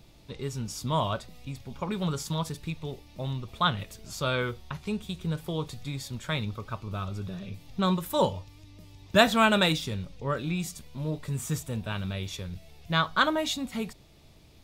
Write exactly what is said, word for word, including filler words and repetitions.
isn't smart, he's probably one of the smartest people on the planet, so I think he can afford to do some training for a couple of hours a day. Number four, better animation, or at least more consistent animation. Now, animation takes